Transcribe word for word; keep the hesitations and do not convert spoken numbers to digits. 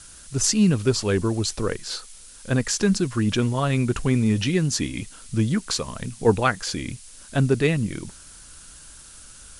The scene of this labor was Thrace, an extensive region lying between the Aegean Sea, the Euxine or Black Sea, and the Danube.